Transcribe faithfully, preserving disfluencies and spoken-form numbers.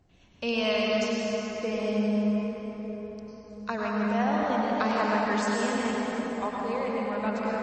And then I rang the bell, and I had my first scan, and all clear, and we're about to go.